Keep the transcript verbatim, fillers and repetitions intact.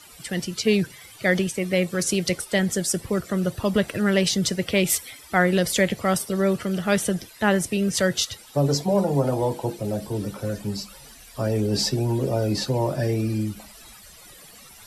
twenty-two. Gardaí say they've received extensive support from the public in relation to the case. Barry lives straight across the road from the house that, that is being searched. Well, this morning when I woke up and I pulled the curtains, I was seeing, I saw a